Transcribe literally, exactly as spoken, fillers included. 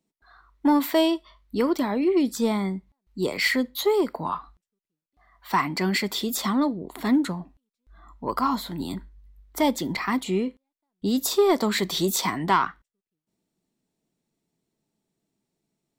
莫非有点预见也是罪过？反正是提前了五分钟。我告诉您，在警察局，一切都是提前的。